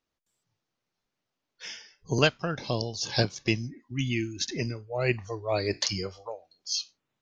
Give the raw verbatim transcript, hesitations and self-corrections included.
Leopard hulls have been reused in a wide variety of roles.